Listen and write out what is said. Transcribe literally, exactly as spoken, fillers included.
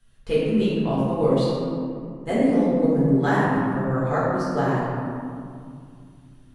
Take the meat off the horse." Then the old woman laughed, for her heart was glad.